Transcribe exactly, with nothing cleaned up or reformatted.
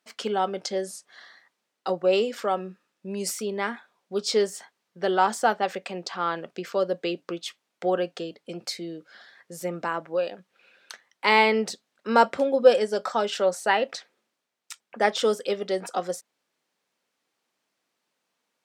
kilometers away from Musina, which is the last South African town before the Bay Bridge border gate into Zimbabwe. And Mapungubwe is a cultural site that shows evidence of a